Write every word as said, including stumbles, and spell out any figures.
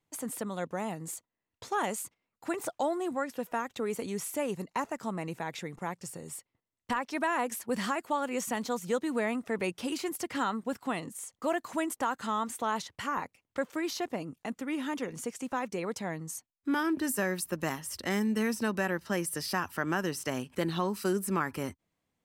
and similar brands. Plus, Quince only works with factories that use safe and ethical manufacturing practices. Pack your bags with high-quality essentials you'll be wearing for vacations to come with Quince. Go to quince.com slash pack for free shipping and three sixty-five day returns. Mom deserves the best, and there's no better place to shop for Mother's Day than Whole Foods Market.